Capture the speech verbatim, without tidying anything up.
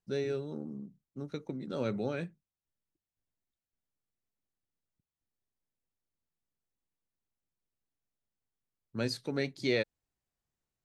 Daí eu não- nunca comi, não. É bom, é? Mas como é que é?